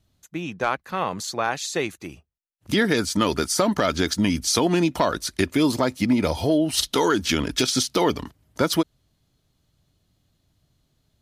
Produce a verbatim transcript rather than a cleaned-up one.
b.com slash safety. Gearheads know that some projects need so many parts, it feels like you need a whole storage unit just to store them. That's what